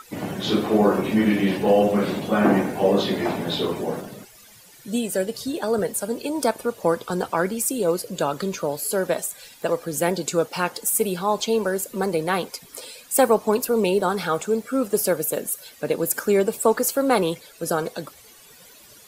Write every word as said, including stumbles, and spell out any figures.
support and community involvement in planning, policy making, and so forth. These are the key elements of an in-depth report on the R D C O's dog control service that were presented to a packed City Hall chambers Monday night. Several points were made on how to improve the services, but it was clear the focus for many was on ag-